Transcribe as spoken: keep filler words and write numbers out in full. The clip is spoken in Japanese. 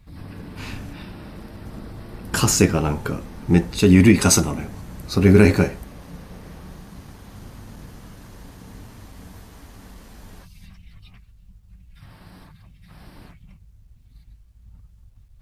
カセがなんかめっちゃ緩いカセなのよ。それぐらいかい。